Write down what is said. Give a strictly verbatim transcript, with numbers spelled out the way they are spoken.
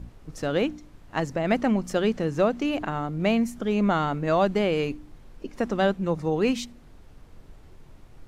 מוצרית. אז באמת המוצרית הזאת, המיינסטרים המאוד, היא קצת אומרת נובוריש,